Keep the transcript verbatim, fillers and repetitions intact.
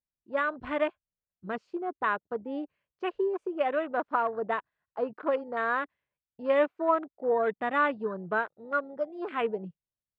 ꯌꯥꯝ ꯐꯔꯦ! ꯃꯁꯤꯅ ꯇꯥꯛꯄꯗꯤ ꯆꯍꯤ ꯑꯁꯤꯒꯤ ꯑꯔꯣꯏꯕ ꯐꯥꯎꯕꯗ ꯑꯩꯈꯣꯏꯅ ꯏꯌꯔꯐꯣꯟ ꯀꯣꯔ ꯇꯔꯥ ꯌꯣꯟꯕ ꯉꯝꯒꯅꯤ ꯍꯥꯏꯕꯅꯤ꯫